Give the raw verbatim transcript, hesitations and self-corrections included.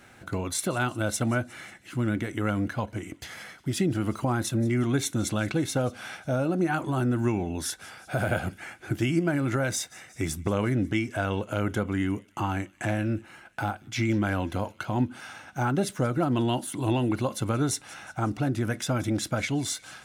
It's still out there somewhere if you want to get your own copy. We seem to have acquired some new listeners lately, so uh, let me outline the rules. Uh, the email address is blowin, B L O W I N, at gmail dot com. And this programme, and lots, along with lots of others, and plenty of exciting specials,